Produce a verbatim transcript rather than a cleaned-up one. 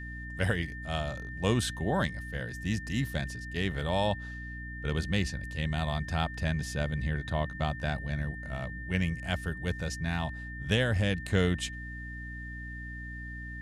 very uh, low-scoring affairs. These defenses gave it all, but it was Mason that came out on top ten to seven. Here to talk about that winner, uh, winning effort with us now, their head coach,